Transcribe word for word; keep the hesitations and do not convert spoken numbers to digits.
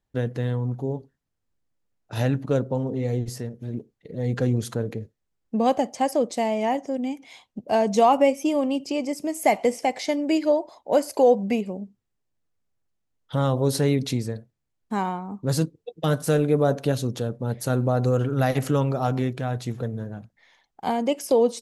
रहते हैं उनको हेल्प कर पाऊँ एआई से, एआई का यूज करके। बहुत अच्छा सोचा है यार तूने। जॉब ऐसी होनी चाहिए जिसमें सेटिस्फेक्शन भी हो और स्कोप भी हो। हाँ वो सही चीज है। हाँ। वैसे तुमने पाँच साल के बाद क्या सोचा है? पाँच साल बाद और लाइफ लॉन्ग आगे क्या अचीव करना है यार? अ, देख सोच